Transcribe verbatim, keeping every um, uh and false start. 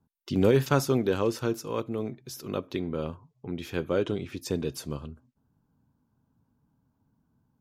Die Neufassung der Haushaltsordnung ist unabdingbar, um die Verwaltung effizienter zu machen.